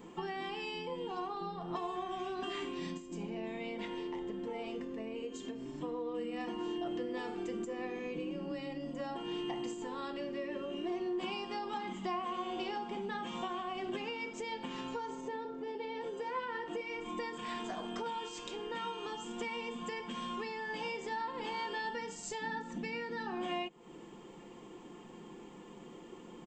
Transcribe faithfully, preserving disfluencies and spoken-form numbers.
way long, staring at the blank page before you. Open up the dirty window, let the sun illuminate the words that you cannot find. Reaching for something in the distance, so close you can almost taste it. Release your inhibitions, feel the rain.